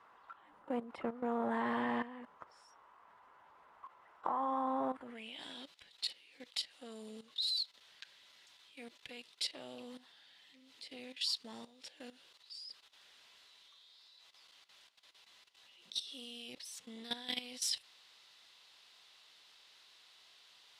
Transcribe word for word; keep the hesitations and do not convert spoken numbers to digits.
going to relax all the way up to your toes, your big toe into your small toes. It keeps nice